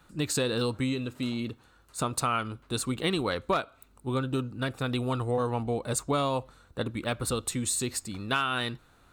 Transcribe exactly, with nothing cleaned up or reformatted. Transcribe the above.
Nick said it'll be in the feed sometime this week anyway. But we're going to do nineteen ninety-one Royal Rumble as well. That'll be episode two sixty-nine.